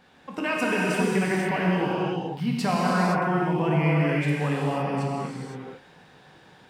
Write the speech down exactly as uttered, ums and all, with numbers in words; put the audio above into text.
Something else I did this weekend, I got to play a little guitar. I played with my buddy Andy. I used to play a lot of